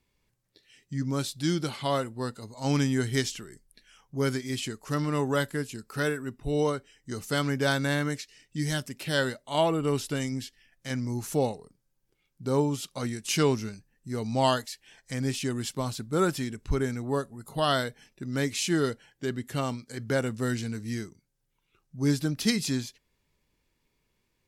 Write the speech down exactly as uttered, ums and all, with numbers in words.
You must do the hard work of owning your history. Whether it's your criminal records, your credit report, your family dynamics, you have to carry all of those things and move forward. Those are your children, your marks, and it's your responsibility to put in the work required to make sure they become a better version of you. Wisdom teaches